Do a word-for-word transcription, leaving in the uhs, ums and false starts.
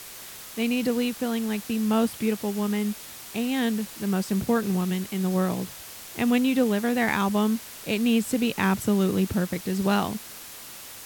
They need to leave feeling like the most beautiful woman and the most important woman in the world. And when you deliver their album, it needs to be absolutely perfect as well.